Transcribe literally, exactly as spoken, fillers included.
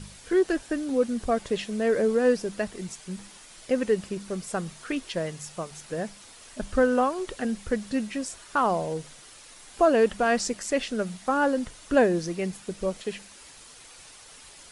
Through the thin wooden partition there arose at that instant, evidently from some creature ensconced there, a prolonged and prodigious howl, followed by a succession of violent blows against the partition.